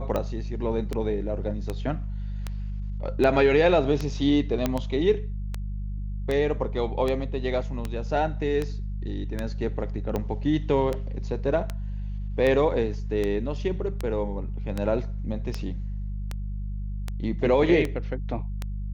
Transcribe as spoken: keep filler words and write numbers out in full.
por así decirlo, dentro de la organización. La mayoría de las veces sí tenemos que ir, pero porque obviamente llegas unos días antes y tienes que practicar un poquito, etcétera. Pero, este, no siempre, pero generalmente sí. Y, pero okay, oye, perfecto.